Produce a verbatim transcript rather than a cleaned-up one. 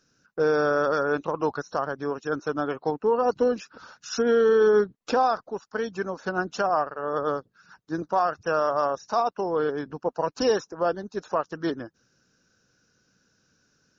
introduc starea de urgență în agricultură atunci și chiar cu sprijinul financiar din partea statului, după proteste, vă amintiți foarte bine.